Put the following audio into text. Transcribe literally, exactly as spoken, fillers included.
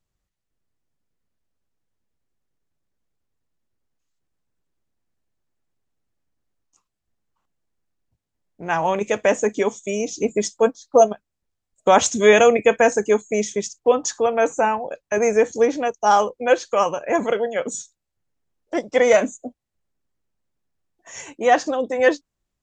Não, a única peça que eu fiz e fiz de ponto de exclamação. Gosto de ver, a única peça que eu fiz, fiz de ponto de exclamação a dizer Feliz Natal na escola. É vergonhoso. Em criança. E acho que não tinhas.